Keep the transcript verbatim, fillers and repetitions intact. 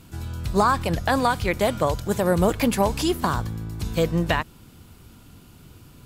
Lock and unlock your deadbolt with a remote control key fob. Hidden back